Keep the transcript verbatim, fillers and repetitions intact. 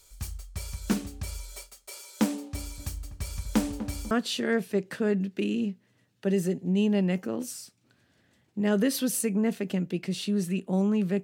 Not sure if it could be, but is it Nina Nichols? Now, this was significant because she was the only victim